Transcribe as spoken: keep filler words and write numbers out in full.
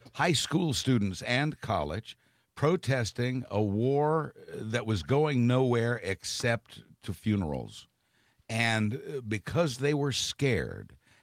high school students and college, protesting a war that was going nowhere except to funerals. And because they were scared